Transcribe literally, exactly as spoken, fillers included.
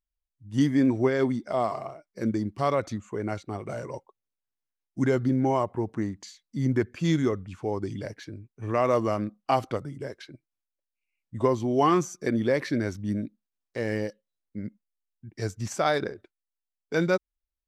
given where we are and the imperative for a national dialogue, would have been more appropriate in the period before the election rather than after the election. Because once an election has been uh, has decided, then that